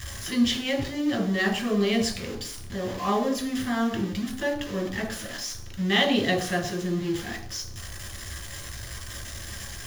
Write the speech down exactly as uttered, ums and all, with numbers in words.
enchanting of natural landscapes. They will always be found in defect or in excess. Many excesses and defects.